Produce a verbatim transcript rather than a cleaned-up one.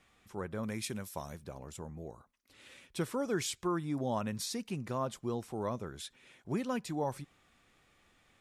for a donation of five dollars or more. To further spur you on in seeking God's will for others, we'd like to offer